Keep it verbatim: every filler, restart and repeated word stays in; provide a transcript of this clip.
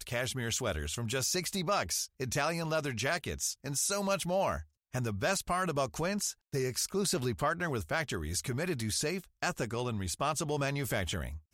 cashmere sweaters from just sixty bucks, Italian leather jackets, and so much more. And the best part about Quince, they exclusively partner with factories committed to safe, ethical, and responsible manufacturing.